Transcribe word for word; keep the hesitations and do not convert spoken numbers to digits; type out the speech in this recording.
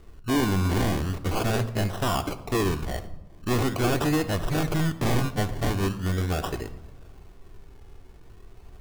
Human beings besides and thought Tourism was a graduate of Hampton and of Harvard University.